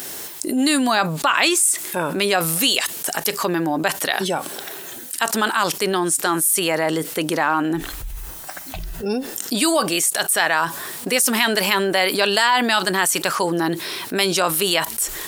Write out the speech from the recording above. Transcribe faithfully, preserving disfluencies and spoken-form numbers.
nu mår jag bajs, ja. men jag vet att jag kommer må bättre. Ja. Att man alltid någonstans ser det lite grann mm. yogiskt, att så här, det som händer händer, jag lär mig av den här situationen, men jag vet